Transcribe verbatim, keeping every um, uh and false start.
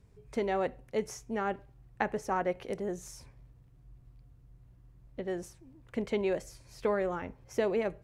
to know it. It's not episodic. It is. It is continuous storyline. So we have